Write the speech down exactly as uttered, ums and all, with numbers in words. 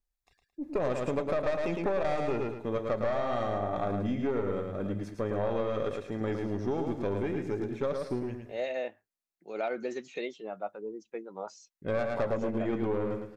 Então, acho que quando acabar a temporada, quando acabar a Liga, a Liga Espanhola, acho que tem mais um jogo, talvez, aí ele já assume. É, o horário deles é diferente, né? A data deles é diferente da nossa. É, acaba no meio do ano.